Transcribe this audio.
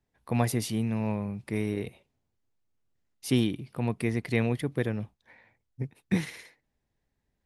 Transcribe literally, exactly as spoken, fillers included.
como asesino, que sí, como que se cree mucho, pero no.